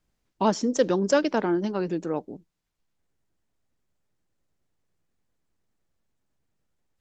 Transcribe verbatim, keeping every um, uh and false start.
아, 진짜 명작이다라는 생각이 들더라고.